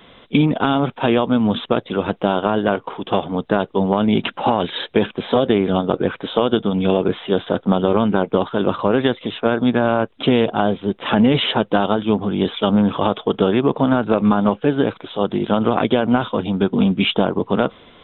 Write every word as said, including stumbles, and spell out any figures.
این امر پیام مثبتی رو حداقل در کوتاه مدت به عنوان یک پالس به اقتصاد ایران و به اقتصاد دنیا و به سیاستمداران در داخل و خارج از کشور میدهد که از تنش حداقل جمهوری اسلامی میخواهد خودداری بکند و منافذ اقتصاد ایران را اگر نخواهیم بگوییم بیشتر بکند،